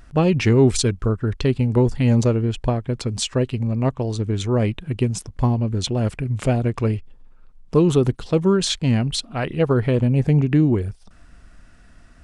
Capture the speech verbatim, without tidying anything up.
"By Jove," said Perker, taking both hands out of his pockets and striking the knuckles of his right against the palm of his left emphatically. "Those are the cleverest scamps I ever had anything to do with."